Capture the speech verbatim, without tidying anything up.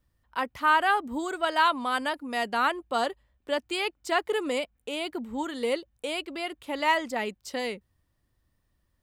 अठारह भूर वला मानक मैदान पर प्रत्येक चक्रमे एक भूर लेल एक बेर खेलायल जायत छै।